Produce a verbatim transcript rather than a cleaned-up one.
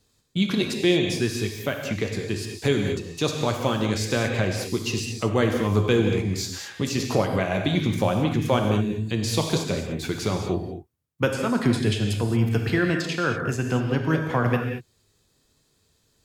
You can experience this effect you get at this pyramid just by finding a staircase which is away from other buildings, which is quite rare, but you can find them. You can find them in, in soccer stadiums, for example. But some acousticians believe the pyramid's chirp is a deliberate part of it.